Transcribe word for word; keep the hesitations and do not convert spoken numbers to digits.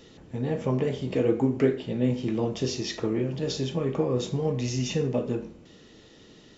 and then from there he got a good break and then he launches his career. That is what you call a small decision but the